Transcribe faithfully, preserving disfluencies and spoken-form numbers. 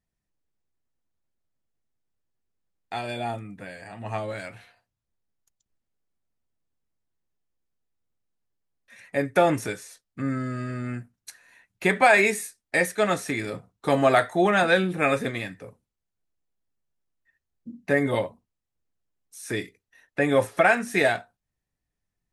Adelante, vamos a ver. Entonces, mm, ¿qué país es conocido como la cuna del Renacimiento? Tengo, sí, tengo Francia,